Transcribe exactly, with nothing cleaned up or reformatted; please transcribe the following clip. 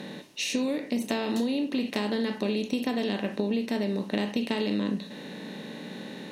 Schur estaba muy implicado en la política de la República Democrática Alemana.